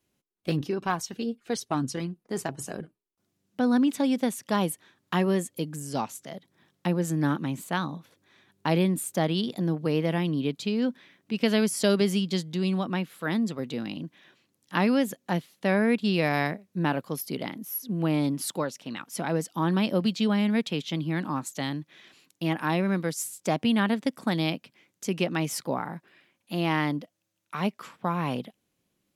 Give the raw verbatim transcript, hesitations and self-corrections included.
Thank you, Apostrophe, for sponsoring this episode. But let me tell you this, guys, I was exhausted. I was not myself. I didn't study in the way that I needed to because I was so busy just doing what my friends were doing. I was a third year medical student when scores came out. So I was on my O B G Y N rotation here in Austin, and I remember stepping out of the clinic to get my score, and I cried.